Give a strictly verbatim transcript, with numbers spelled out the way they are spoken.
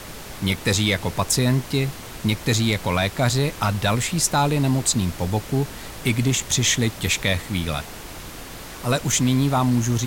Někteří jako pacienti, někteří jako lékaři a další stáli nemocným po boku, i když přišly těžké chvíle. Ale už nyní vám můžu